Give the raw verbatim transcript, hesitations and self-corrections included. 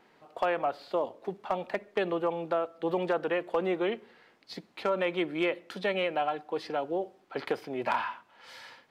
악화에 맞서 쿠팡 택배 노동자, 노동자들의 권익을 지켜내기 위해 투쟁해 나갈 것이라고 밝혔습니다.